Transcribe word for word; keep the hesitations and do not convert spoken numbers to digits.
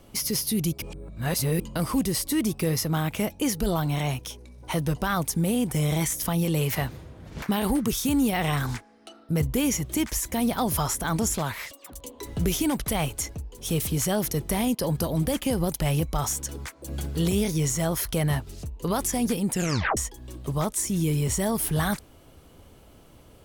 studie. Een goede studiekeuze maken is belangrijk. Het bepaalt mee de rest van je leven. Maar hoe begin je eraan? Met deze tips kan je alvast aan de slag. Begin op tijd. Geef jezelf de tijd om te ontdekken wat bij je past. Leer jezelf kennen. Wat zijn je interesses? Wat zie je jezelf laten?